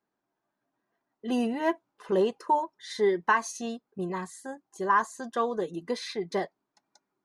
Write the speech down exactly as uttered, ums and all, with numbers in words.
里约普雷托是巴西米纳斯吉拉斯州的一个市镇。